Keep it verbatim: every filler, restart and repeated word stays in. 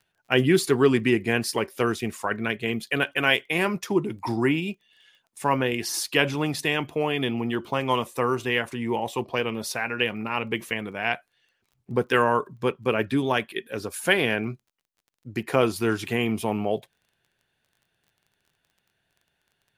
I used to really be against like Thursday and Friday night games, and and I am to a degree from a scheduling standpoint. And when you're playing on a Thursday after you also played on a Saturday, I'm not a big fan of that. But there are, but but I do like it as a fan because there's games on multiple.